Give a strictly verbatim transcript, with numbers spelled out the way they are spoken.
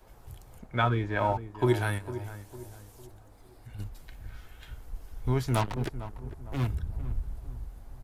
나도 이제 어 거기를 다니는 거지. 응. 이것이 나쁜 응.